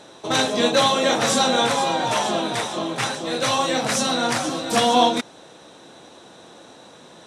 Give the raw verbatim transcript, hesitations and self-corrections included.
گدای حسنم گدای حسنم تا